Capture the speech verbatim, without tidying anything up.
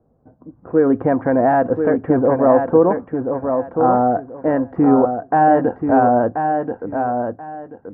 Clearly, Cam trying to add a start to his overall total, to his overall total, uh, and to uh, add, uh, add, uh,